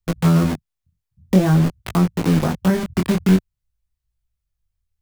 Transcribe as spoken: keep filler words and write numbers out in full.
um, and constantly reference, because you